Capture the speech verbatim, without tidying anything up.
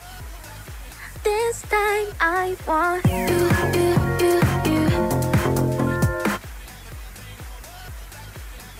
This time I want you, you, you, you.